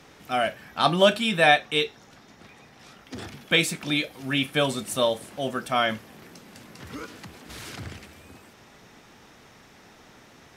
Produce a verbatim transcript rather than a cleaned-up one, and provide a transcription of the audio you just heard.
Alright. I'm lucky that it basically refills itself over time.